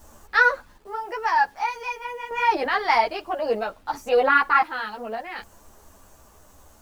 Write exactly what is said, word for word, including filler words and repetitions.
อ้าวมึงก็แบบเอ๊ะเอ๊ะเอ๊ะเอ๊ะอยู่นั่นแหละที่คนอื่นแบบเสียเวลาตายห่ากันหมดแล้วเนี่ย